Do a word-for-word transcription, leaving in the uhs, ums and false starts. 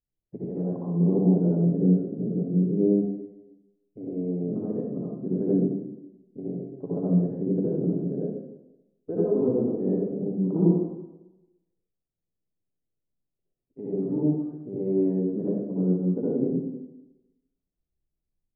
que te quedas cuando duermo, claramente no duermo bien. Eh, no sé, no, yo soy eh, totalmente hater de la ansiedad, pero puedes hacer un R U F. El R U F es, mira, como el vértigo,